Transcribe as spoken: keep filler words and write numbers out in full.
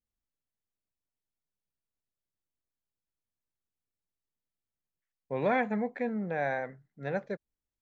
والله احنا ممكن آه، نرتب